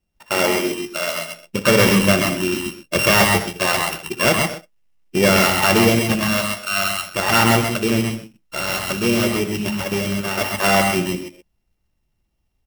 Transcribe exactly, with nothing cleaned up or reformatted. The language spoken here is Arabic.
بقدر الإمكان عندي أتابع في الكتاب. هي حاليا أنا أتعامل حاليا خلينا أجد حاليا مع أصحابي